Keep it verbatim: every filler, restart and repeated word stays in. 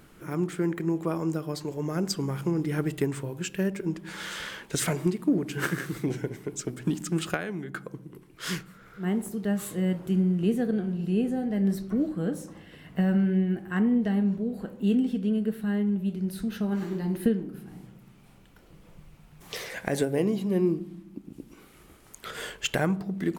abendführend genug war, um daraus einen Roman zu machen. Und die habe ich denen vorgestellt und das fanden die gut. So bin ich zum Schreiben gekommen. Meinst du, dass äh, den Leserinnen und Lesern deines Buches ähm, an deinem Buch ähnliche Dinge gefallen, wie den Zuschauern an deinen Filmen gefallen? Also wenn ich einen Stammpublikum